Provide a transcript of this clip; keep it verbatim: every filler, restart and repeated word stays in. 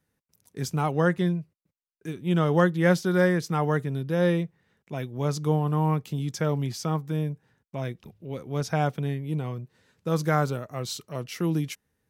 it's not working. It, you know, it worked yesterday. It's not working today. Like, what's going on? Can you tell me something? Like, what what's happening? You know, those guys are are, are truly